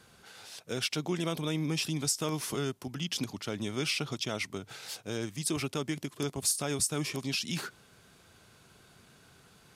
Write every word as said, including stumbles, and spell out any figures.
Szczególnie mam tu na myśli inwestorów publicznych, uczelnie wyższe chociażby. Widzą, że te obiekty, które powstają, stają się również ich